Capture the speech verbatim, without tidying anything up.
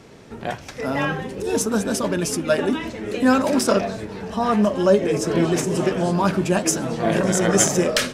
Yeah. Um, yeah, so that's, that's what I've been listening to lately. You know, and also hard not lately to be listening to a bit more Michael Jackson. And this is it.